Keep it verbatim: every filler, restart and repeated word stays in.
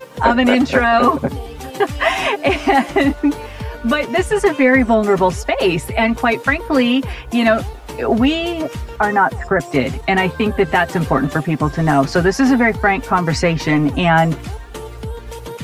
of an intro. and, but this is a very vulnerable space. And quite frankly, you know, we are not scripted. And I think that that's important for people to know. So this is a very frank conversation. And